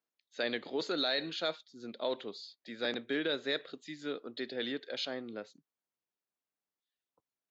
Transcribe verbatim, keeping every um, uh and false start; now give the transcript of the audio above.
Seine große Leidenschaft sind Autos, die seine Bilder sehr präzise und detailliert erscheinen lassen.